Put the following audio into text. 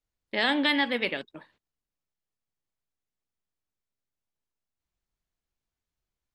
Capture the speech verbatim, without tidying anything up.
Te dan ganas de ver otro.